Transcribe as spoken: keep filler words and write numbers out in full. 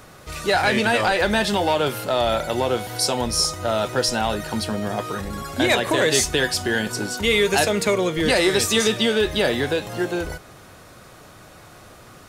Yeah, I mean, I, I imagine a lot of uh, a lot of someone's uh, personality comes from their upbringing and yeah, like of course. Their, their experiences. Yeah, you're the At, sum total of your. Yeah, you're the, you're the you're the yeah you're the you're the